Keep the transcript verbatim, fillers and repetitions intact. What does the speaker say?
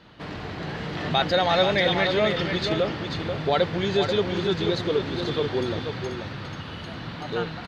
বাচ্চারা মাথা কোনো হেলমেট ছিল না, টুপি ছিল। পরে পুলিশ এসেছিল, পুলিশও জিজ্ঞেস করলো, পুলিশকে সব বললাম।